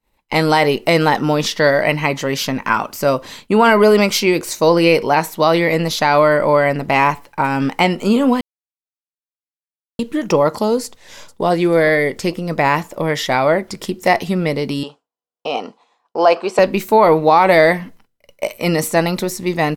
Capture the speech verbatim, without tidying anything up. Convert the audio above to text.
and let it, and let moisture and hydration out. So you want to really make sure you exfoliate less while you're in the shower or in the bath. Um, and you know what? Keep your door closed while you are taking a bath or a shower to keep that humidity in. Like we said before, water in a stunning twist of events